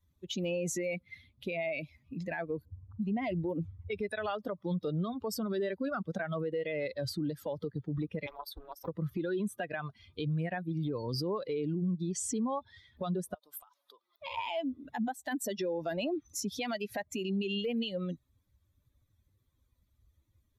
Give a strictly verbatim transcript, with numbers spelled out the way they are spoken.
cinese che è il drago di Melbourne e che tra l'altro appunto non possono vedere qui ma potranno vedere eh, sulle foto che pubblicheremo sul nostro profilo Instagram. È meraviglioso, è lunghissimo. Quando è stato fatto? È abbastanza giovane, si chiama difatti il Millennium